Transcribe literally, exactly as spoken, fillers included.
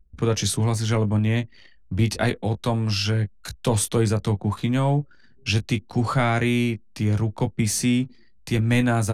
povedať, či súhlasíš alebo nie, byť aj o tom, že kto stojí za tou kuchyňou, že tí kuchári, tie rukopisy, tie mená za